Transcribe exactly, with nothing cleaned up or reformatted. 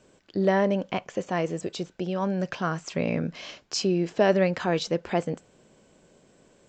learning exercises which is beyond the classroom to further encourage their presence